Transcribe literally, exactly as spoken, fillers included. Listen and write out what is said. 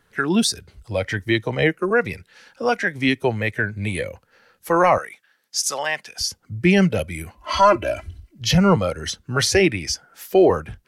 maker Lucid, electric vehicle maker Rivian, electric vehicle maker NIO, Ferrari, Stellantis, B M W, Honda, General Motors, Mercedes, Ford,